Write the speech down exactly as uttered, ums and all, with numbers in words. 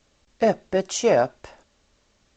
Öppet köp.